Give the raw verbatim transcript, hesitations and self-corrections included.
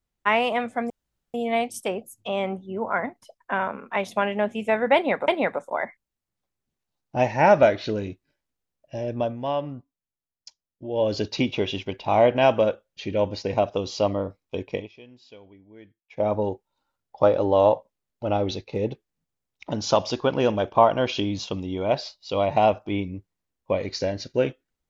I am from the United States and you aren't. Um, I just wanted to know if you've ever been here, been here before. I have actually. Uh, my mum was a teacher. She's retired now, but she'd obviously have those summer vacations. So we would travel quite a lot when I was a kid. And subsequently, on my partner, she's from the U S. So I have been quite extensively.